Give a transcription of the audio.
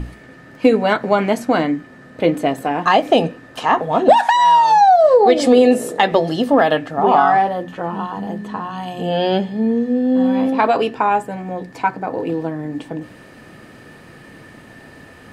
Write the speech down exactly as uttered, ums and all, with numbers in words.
Who won this one, Princessa? I think Kat won this round. Which means I believe we're at a draw. We are at a draw, at a tie. Mm-hmm. All right. How about we pause and we'll talk about what we learned from